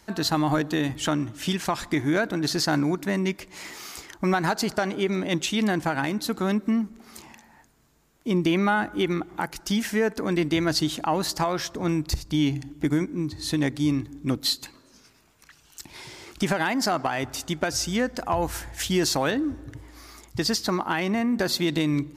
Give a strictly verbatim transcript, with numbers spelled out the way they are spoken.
Das haben wir heute schon vielfach gehört und es ist auch notwendig. Und man hat sich dann eben entschieden, einen Verein zu gründen, in dem man eben aktiv wird und in dem man sich austauscht und die berühmten Synergien nutzt. Die Vereinsarbeit, die basiert auf vier Säulen. Das ist zum einen, dass wir den